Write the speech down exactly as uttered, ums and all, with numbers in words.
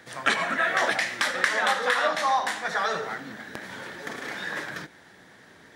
加油！加油！要加油！